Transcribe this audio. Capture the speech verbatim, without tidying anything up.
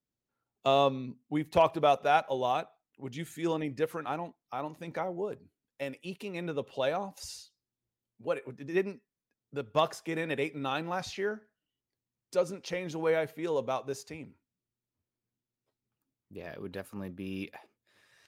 Um, we've talked about that a lot. Would you feel any different? I don't, I don't think I would. And eking into the playoffs, what it didn't the Bucks get in at eight and nine last year? Doesn't change the way I feel about this team. Yeah, it would definitely be.